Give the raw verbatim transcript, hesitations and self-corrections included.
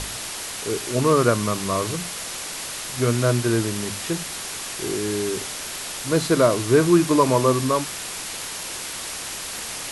E, onu öğrenmem lazım. Yönlendirebilmek için. E, mesela web uygulamalarından